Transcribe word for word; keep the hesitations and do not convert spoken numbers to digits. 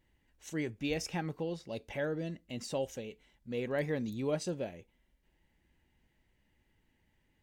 free of B S chemicals like paraben and sulfate, made right here in the U S of A.